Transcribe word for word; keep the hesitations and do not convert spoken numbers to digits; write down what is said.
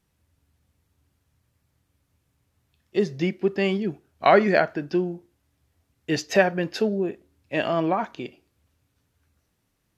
It's deep within you. All you have to do is tap into it and unlock it.